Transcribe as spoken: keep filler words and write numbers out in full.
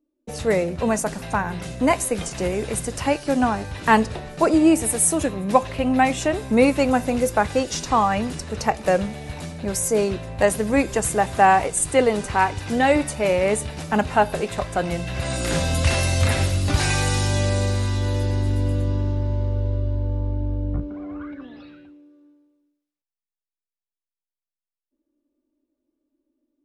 through, almost like a fan. Next thing to do is to take your knife, and what you use is a sort of rocking motion, moving my fingers back each time to protect them. You'll see there's the root just left there, it's still intact, no tears, and a perfectly chopped onion.